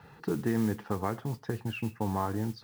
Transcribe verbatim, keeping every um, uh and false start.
dem mit verwaltungstechnischen Formalien